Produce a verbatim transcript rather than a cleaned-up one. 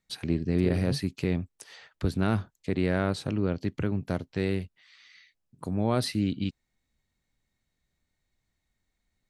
salir de viaje, Sí. así que pues nada, quería saludarte y preguntarte cómo vas y, y